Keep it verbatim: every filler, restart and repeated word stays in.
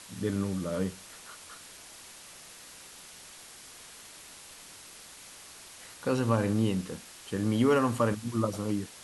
del nulla. Eh. Cosa fare? Niente. Cioè il migliore a non fare nulla sono io.